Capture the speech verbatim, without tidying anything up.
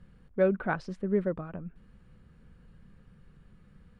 Road crosses the river bottom.